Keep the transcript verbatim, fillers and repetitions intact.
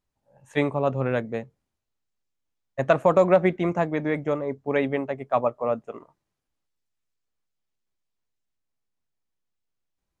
শৃঙ্খলা ধরে রাখবে। তার ফটোগ্রাফি টিম থাকবে দু একজন এই পুরো ইভেন্টটাকে কভার করার জন্য।